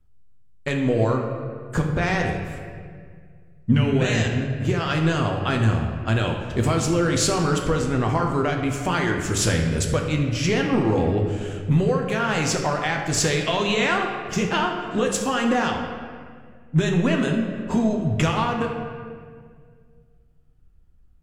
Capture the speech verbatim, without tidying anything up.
and more combative. No way. Men, yeah, I know, I know, I know. If I was Larry Summers, president of Harvard, I'd be fired for saying this. But in general, more guys are apt to say, oh yeah? Yeah, let's find out. Than women who God